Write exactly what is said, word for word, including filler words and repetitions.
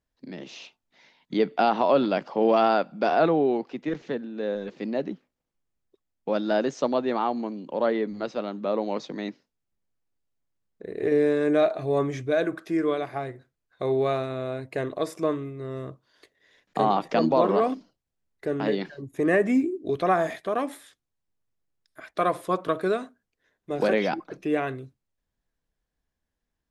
ماشي. يبقى هقول لك، هو بقاله كتير في ال... في النادي، ولا لسه ماضي معاهم من قريب مثلا بقاله موسمين؟ إيه لا، هو مش بقاله كتير ولا حاجة. هو كان أصلا آه، كان اه كان أصلا بره. بره. كان ايوه. كان في نادي وطلع احترف. احترف فترة كده، ما خدش ورجع. وقت يعني.